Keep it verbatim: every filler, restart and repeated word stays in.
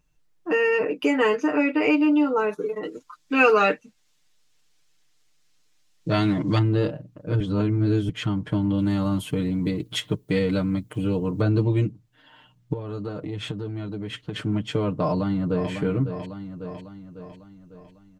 Ee, genelde öyle eğleniyorlardı yani. Kutluyorlardı. Yani ben de Özdalim Medözük şampiyonluğuna yalan söyleyeyim, bir çıkıp bir eğlenmek güzel olur. Ben de bugün bu arada yaşadığım yerde Beşiktaş'ın maçı vardı. Alanya'da yaşıyorum.